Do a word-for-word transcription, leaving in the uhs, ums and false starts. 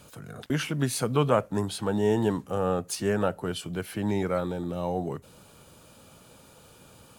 Išli bi sa dodatnim smanjenjem uh, cijena koje su definirane na ovoj